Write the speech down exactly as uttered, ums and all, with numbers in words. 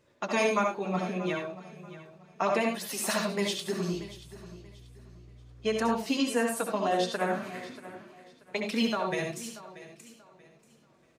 Alguém marcou uma reunião. Alguém precisava mesmo de mim. E então fiz essa palestra incrivelmente.